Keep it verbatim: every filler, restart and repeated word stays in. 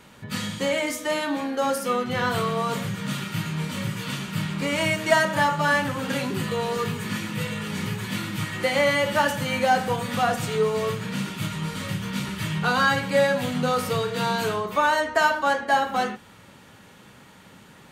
de este mundo soñador que te atrapa en un rincón, te castiga con pasión. Ay, qué mundo soñador, falta, falta, falta.